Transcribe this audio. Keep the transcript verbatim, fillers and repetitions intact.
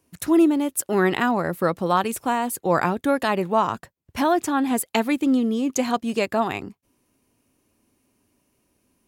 twenty minutes or an hour for a Pilates class or outdoor guided walk, Peloton has everything you need to help you get going.